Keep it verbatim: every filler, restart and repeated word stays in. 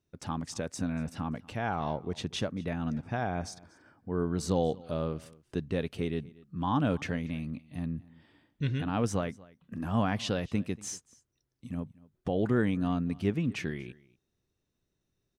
Atomic Stetson and Atomic Cal, which had shut me down in the past, were a result of the dedicated mono training. And mm-hmm. and I was like, no, actually, I think it's, you know, bouldering on the Giving Tree.